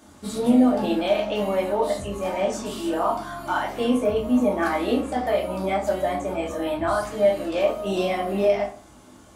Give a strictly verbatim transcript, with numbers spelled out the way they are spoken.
ဒီနေ့တို့အနေနဲ့အိမ်ဝယ်လို့အစီအစဉ်လည်းရှိပြီးတော့အသေးစိတ်ပြီးကျင်တာတွေစက်တွေမြင်းများစုံစမ်းခြင်းနေဆိုရင်တော့သူရဲ့သူရဲ့ B A M ရဲ့